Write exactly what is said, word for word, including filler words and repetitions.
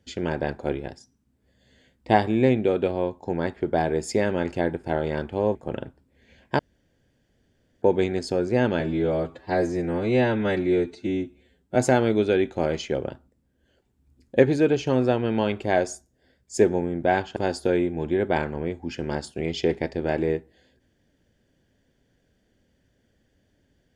معدنکاری است. تحلیل این داده‌ها کمک به بررسی عملکرد فرآیندها می‌کنند. با بهینه‌سازی عملیات، هزینه‌های عملیاتی و سرمایه‌گذاری کاهش یابند. اپیزود شانزده ماینکست سومین بخش پستایی مدیر برنامه هوش مصنوعی شرکت وله